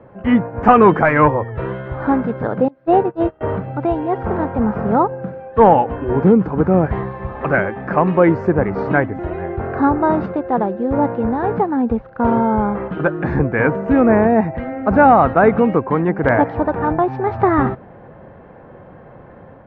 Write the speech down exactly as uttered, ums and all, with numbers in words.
行ったのかよ。本日おでんセールです。おでん安くなってますよ。あ、おでん食べたい。で、完売してたりしないですよね。完売してたら言うわけないじゃないですか。で、ですよね。あ、じゃあ大根とこんにゃくで。先ほど完売しました。